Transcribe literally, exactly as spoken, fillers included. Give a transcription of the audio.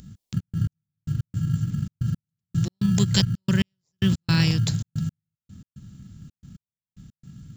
Бомбы, которые взрывают.